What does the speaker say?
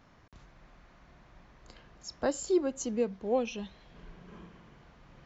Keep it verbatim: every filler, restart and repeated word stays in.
спасибо тебе боже